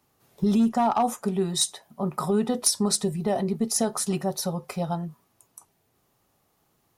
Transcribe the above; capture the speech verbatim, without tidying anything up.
Liga aufgelöst und Gröditz musste wieder in die Bezirksliga zurückkehren.